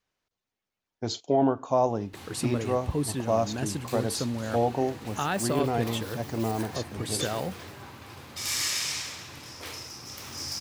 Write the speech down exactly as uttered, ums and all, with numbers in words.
His former colleague, or somebody Deidre posted it on a message board somewhere. Fogle with I saw a picture economics of Purcell